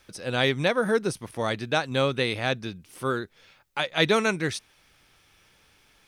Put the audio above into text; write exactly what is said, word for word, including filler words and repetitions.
And I have never heard this before. I did not know they had to, for, I, I don't understand.